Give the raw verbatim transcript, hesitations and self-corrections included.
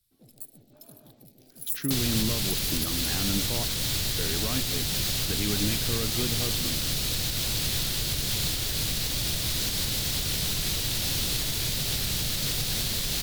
Truly in love with the young man, and thought, very rightly, that he would make her a good husband.